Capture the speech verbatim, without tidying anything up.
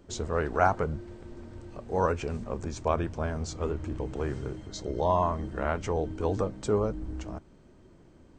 It's a very rapid origin of these body plans. Other people believe that there's a long, gradual build-up to it.